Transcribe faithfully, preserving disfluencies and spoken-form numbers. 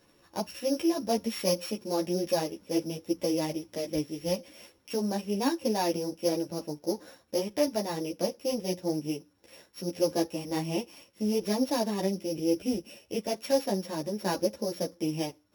अब श्रृंखलाबद्ध शैक्षिक मॉड्यूल जारी करने की तैयारी कर रही है, जो महिला खिलाड़ियों के अनुभवों को बेहतर बनाने पर केंद्रित होंगे। सूत्रों का कहना है कि ये जनसाधारण के लिए भी एक अच्छा संसाधन साबित हो सकते हैं।